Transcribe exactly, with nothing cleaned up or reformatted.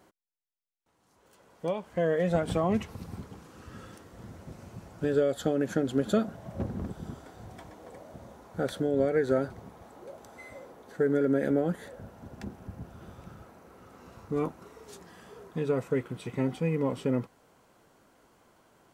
Well, here it is outside. There's our tiny transmitter. How small that is, eh? three millimeter mic. Well, here's our frequency counter. You might have seen them.